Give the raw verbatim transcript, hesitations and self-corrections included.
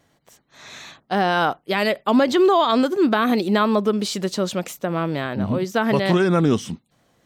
Ee, yani amacım da o, anladın mı? Ben hani inanmadığım bir şeyde çalışmak istemem yani. Hı-hı. O yüzden hani... Batura'ya inanıyorsun.